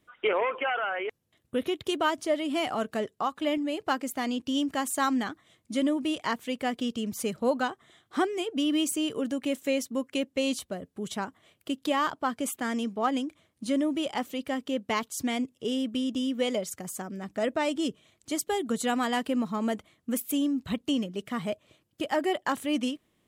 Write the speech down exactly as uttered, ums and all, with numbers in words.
ये हो क्या रहा है? क्रिकेट की बात चल रही है और कल ऑकलैंड में पाकिस्तानी टीम का सामना जनूबी अफ्रीका की टीम से होगा। हमने बीबीसी उर्दू के फेसबुक के पेज पर पूछा कि क्या पाकिस्तानी बॉलिंग जनूबी अफ्रीका के batsman A B D Villiers का सामना कर पाएगी, जिस पर गुजरांवाला के मोहम्मद वसीम भट्टी ने लिखा है कि अगर अफरीदी